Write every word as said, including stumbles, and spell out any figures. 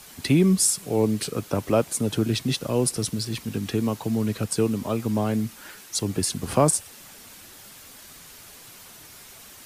Teams und äh, da bleibt es natürlich nicht aus, dass man sich mit dem Thema Kommunikation im Allgemeinen so ein bisschen befasst.